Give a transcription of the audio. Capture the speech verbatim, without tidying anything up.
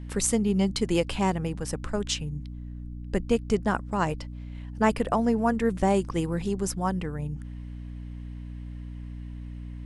for sending into the academy was approaching, but Dick did not write, and I could only wonder vaguely where he was wandering.